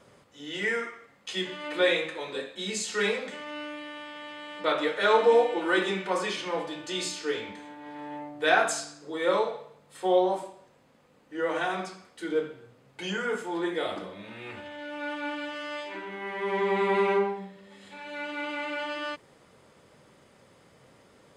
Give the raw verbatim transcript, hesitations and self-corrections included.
You keep playing on the E string, but your elbow already in position of the D string. That will follow your hand to the beautiful legato.